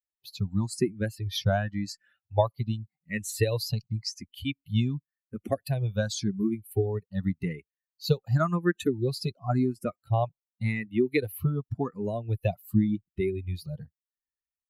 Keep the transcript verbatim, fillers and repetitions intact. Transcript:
to real estate investing strategies, marketing, and sales techniques to keep you, the part-time investor, moving forward every day. So head on over to real estate audios dot com and you'll get a free report along with that free daily newsletter.